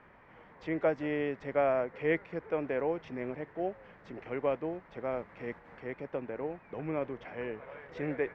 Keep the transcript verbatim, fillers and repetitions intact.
지금까지 제가 계획했던 대로 진행을 했고 지금 결과도 제가 계획, 계획했던 대로 너무나도 잘 진행되,